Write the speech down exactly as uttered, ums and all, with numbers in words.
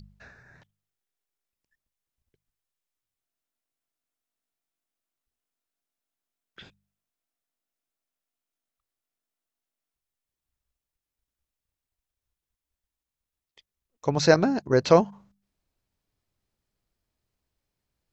¿Cómo se llama? ¿Reto?